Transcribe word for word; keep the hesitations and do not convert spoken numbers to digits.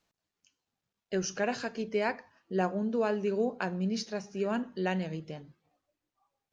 Euskara jakiteak lagundu ahal digu administrazioan lan egiten.